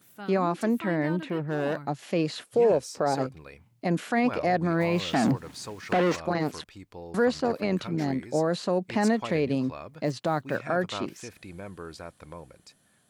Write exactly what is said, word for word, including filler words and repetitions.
He often turned to her a face full yes, of pride certainly. and frank well, admiration, sort of but his glance never so intimate countries. or so penetrating as Doctor Archie's. We have about fifty members at the moment.